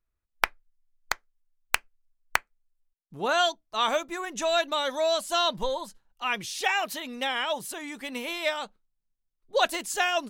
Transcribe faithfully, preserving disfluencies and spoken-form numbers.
Well, I hope you enjoyed my raw samples. I'm shouting now so you can hear what it sounds